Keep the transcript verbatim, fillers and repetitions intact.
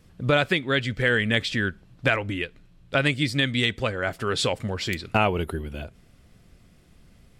But I think Reggie Perry next year, that'll be it. I think he's an N B A player after a sophomore season. I would agree with that.